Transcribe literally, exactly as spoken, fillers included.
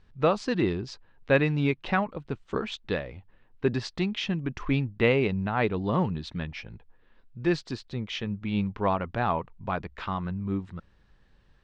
Thus it is that in the account of the first day, the distinction between day and night alone is mentioned, this distinction being brought about by the common movement.